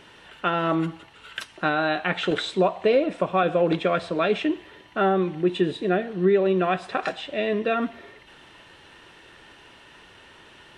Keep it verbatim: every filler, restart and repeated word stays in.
um, uh, actual slot there for high voltage isolation, um, which is, you know, really nice touch. And um,